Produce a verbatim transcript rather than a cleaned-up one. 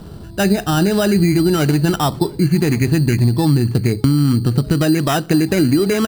ताकि आने वाली वीडियो की नोटिफिकेशन आपको इसी तरीके से देखने को मिल सके। हम्म तो सबसे पहले बात कर लेते हैं ल्यू डे